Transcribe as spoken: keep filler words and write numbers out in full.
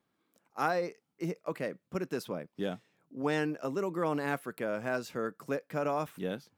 I, okay, put it this way. Yeah. When a little girl in Africa has her clit cut off. Yes.